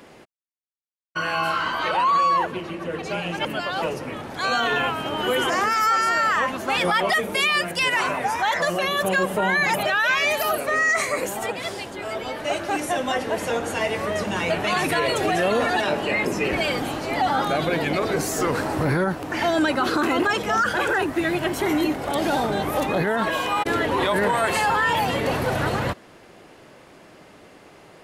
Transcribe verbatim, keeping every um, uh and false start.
P G thirteen kills me. Where's that? Wait, let the fans get up! Let the fans go first, guys! Go first! Thank you so much. We're so excited for tonight. Thank you. Dominic, you know this so right here? Oh my god. Oh my god. I'm like buried underneath photos. Right here? Yeah, of course.